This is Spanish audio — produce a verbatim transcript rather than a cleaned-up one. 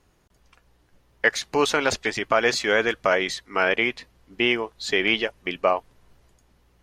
Expuso en las principales ciudades del país: Madrid, Vigo, Sevilla, Bilbao.